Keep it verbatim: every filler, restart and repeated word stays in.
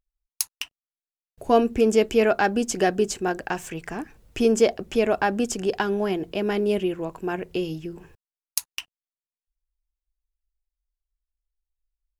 Kuom pinje piero abich gabich mag Afrika, pinje piero abich gi ang'wen ema nie riwruok mar A U.